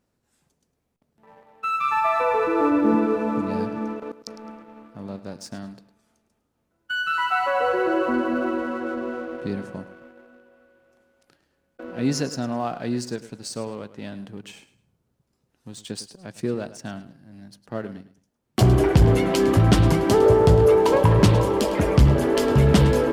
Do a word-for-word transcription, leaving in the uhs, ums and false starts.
Yeah, I love that sound. Beautiful. I use that sound a lot. I used it for the solo at the end, which was just, I feel that sound, and it's part of me.